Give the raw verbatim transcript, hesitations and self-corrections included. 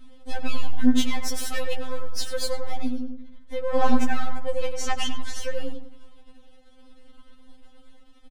There being no chance of finding homes for so many, they were all drowned with the exception of three.